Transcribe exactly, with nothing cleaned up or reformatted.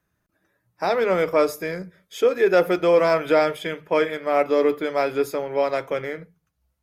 همین رو میخواستین؟ شد یه دفعه دور هم جمع شیم پای این مردا رو توی مجلسمون وا نکنین؟